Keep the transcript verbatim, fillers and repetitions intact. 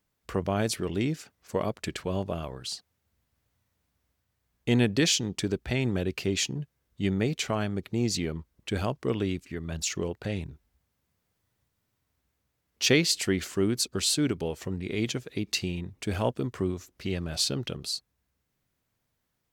provides relief for up to twelve hours. In addition to the pain medication, you may try magnesium to help relieve your menstrual pain. Chaste tree fruits are suitable from the age of eighteen to help improve P M S symptoms.